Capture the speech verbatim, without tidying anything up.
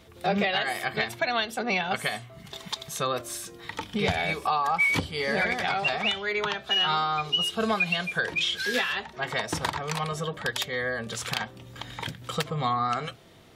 Okay, let's, right, okay. let's put him on something else. Okay. So let's get yes. you off here. There we go. Okay. okay, where do you want to put him? Um, let's put him on the hand perch. Yeah. Okay, so have him on his little perch here and just kind of clip him on.